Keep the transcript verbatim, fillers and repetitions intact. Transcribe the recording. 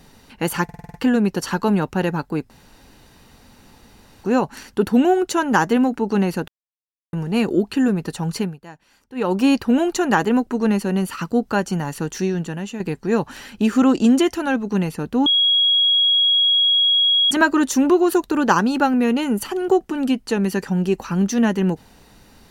사 킬로미터 작업 여파를 받고 있고요. 또 동홍천 나들목 부근에서도 때문에 오 킬로미터 정체입니다. 또 여기 동홍천 나들목 부근에서는 사고까지 나서 주의 운전하셔야겠고요. 이후로 인제터널 부근에서도 마지막으로 중부고속도로 남이 방면은 산곡분기점에서 경기 광주 나들목